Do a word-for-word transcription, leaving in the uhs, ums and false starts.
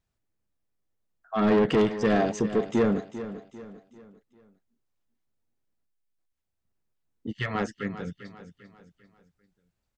Ay, ok, ya, súper tierno. ¿Y qué más? Cuéntame.